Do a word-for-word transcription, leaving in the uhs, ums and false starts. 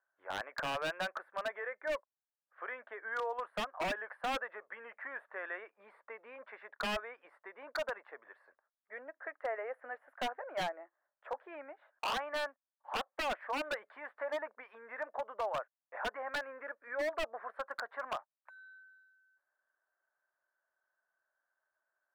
Yani kahvenden kısmına gerek yok. Frink'e üye olursan aylık sadece bin iki yüz T L'ye istediğin çeşit kahveyi istediğin kadar içebilirsin. Günlük kırk T L'ye sınırsız kahve mi yani? Çok iyiymiş. Aynen. Hatta şu anda iki yüz T L'lik bir indirim kodu da var. E hadi hemen indirip üye ol da bu fırsatı kaçırma.